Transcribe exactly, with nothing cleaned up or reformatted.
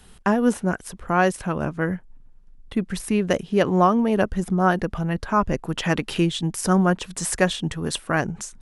I was not surprised, however, to perceive that he had long made up his mind upon a topic which had occasioned so much of discussion to his friends.